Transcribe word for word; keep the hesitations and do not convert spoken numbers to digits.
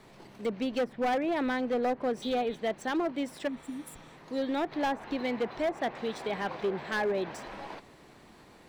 The biggest worry among the locals here is that some of these structures will not last given the pace at which they have been harried.